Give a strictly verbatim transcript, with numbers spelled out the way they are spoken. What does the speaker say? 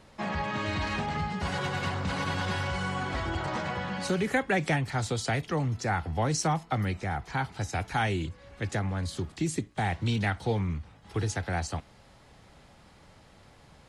สวัสดีครับรายการข่าวสดสายตรงจาก Voice of America ภาคภาษาไทยประจำวันศุกร์ที่สิบแปดมีนาคมพุทธศักราช